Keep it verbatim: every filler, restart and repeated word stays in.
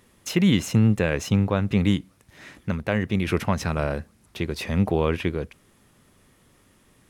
七例新的新冠病例，那么单日病例数创下了这个全国这个